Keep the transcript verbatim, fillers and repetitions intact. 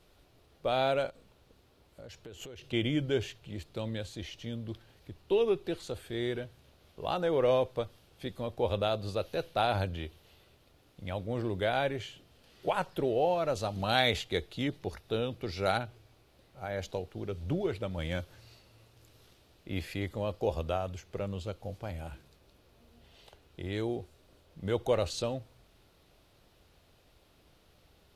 para as pessoas queridas que estão me assistindo, que toda terça-feira, lá na Europa, ficam acordados até tarde, em alguns lugares, quatro horas a mais que aqui, portanto, já a esta altura, duas da manhã, e ficam acordados para nos acompanhar. Eu, meu coração